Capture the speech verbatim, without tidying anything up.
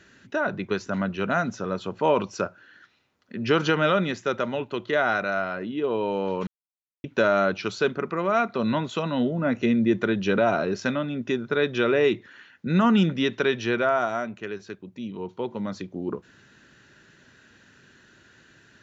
di questa maggioranza, la sua forza. Giorgia Meloni è stata molto chiara: io nella vita ci ho sempre provato, non sono una che indietreggerà, e se non indietreggia lei, non indietreggerà anche l'esecutivo, poco ma sicuro.